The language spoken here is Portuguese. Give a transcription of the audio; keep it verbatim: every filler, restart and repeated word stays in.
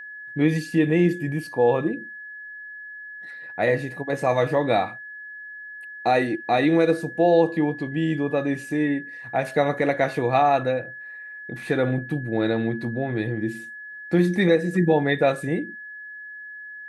Não existia nem isso de Discord. Aí a gente começava a jogar. Aí, aí um era suporte, o outro mid, o outro A D C. Aí ficava aquela cachorrada. Puxa, era muito bom, era muito bom mesmo isso. Tu já tivesse esse momento assim?